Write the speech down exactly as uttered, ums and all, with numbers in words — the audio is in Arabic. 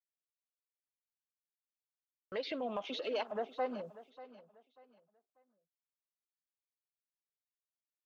ماشي، ما هو ما فيش أي أحداث تانية.